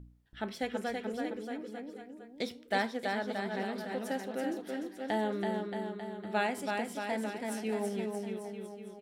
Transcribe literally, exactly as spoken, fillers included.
Habe ich ja gesagt, hab ich, ja gesagt, gesagt, ich, da ich jetzt gerade im Heilungsprozess bin, ähm, ähm, weiß ich, dass ich eine Beziehung